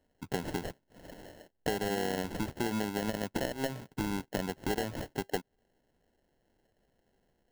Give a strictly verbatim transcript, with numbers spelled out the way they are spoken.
Entonces, pero sí estuvo muy buena la charla y cuando quieras,